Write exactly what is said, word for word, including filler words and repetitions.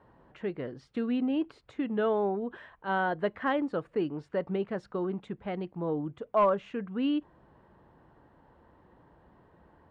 triggers? Do we need to know uh, the kinds of things that make us go into panic mode, or should we